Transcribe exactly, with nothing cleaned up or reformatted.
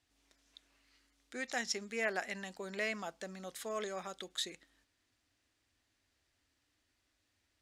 Pyytäisin vielä ennen kuin leimaatte minut foliohatuksi